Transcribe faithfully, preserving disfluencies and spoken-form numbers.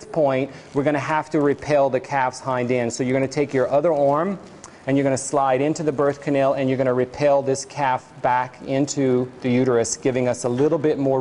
point, we're going to have to repel the calf's hind end. So you're going to take your other arm and you're going to slide into the birth canal and you're going to repel this calf back into the uterus, giving us a little bit more